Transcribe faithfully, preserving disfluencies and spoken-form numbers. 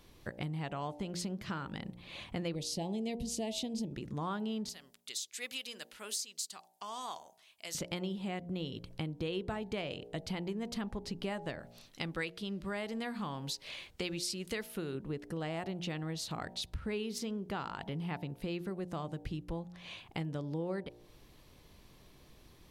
and had all things in common. And they were selling their possessions and belongings and distributing the proceeds to all as any had need. And day by day, attending the temple together and breaking bread in their homes, they received their food with glad and generous hearts, praising God and having favor with all the people. And the Lord